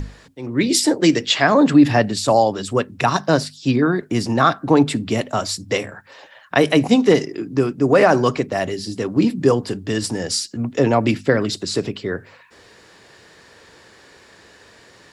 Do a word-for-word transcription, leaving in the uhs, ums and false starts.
And recently, the challenge we've had to solve is what got us here is not going to get us there. I, I think that the, the way I look at that is, is that we've built a business, and I'll be fairly specific here.